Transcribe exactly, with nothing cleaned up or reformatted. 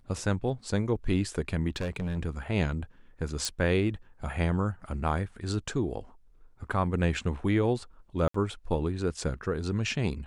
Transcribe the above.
A simple, single piece that can be taken into the hand is a spade, a hammer, a knife is a tool. A combination of wheels, levers, pulleys, et cetera is a machine.